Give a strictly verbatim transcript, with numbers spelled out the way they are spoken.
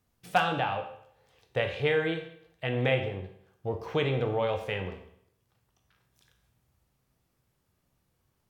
found out that Harry and Meghan were quitting the royal family.